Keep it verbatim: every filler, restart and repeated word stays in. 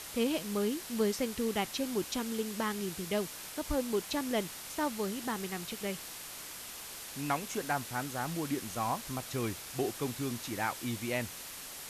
thế hệ mới với doanh thu đạt trên một trăm lẻ ba nghìn tỷ đồng, gấp hơn một trăm lần so với ba mươi năm trước đây. Nóng chuyện đàm phán giá mua điện gió, mặt trời, Bộ Công Thương chỉ đạo e vê en.